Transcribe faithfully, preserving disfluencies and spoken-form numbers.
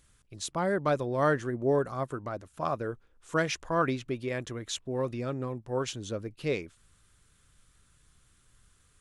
Inspired by the large reward offered by the father, fresh parties began to explore the unknown portions of the cave.